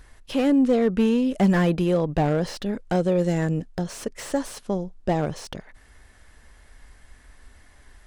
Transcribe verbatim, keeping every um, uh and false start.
Can there be an ideal barrister other than a successful barrister?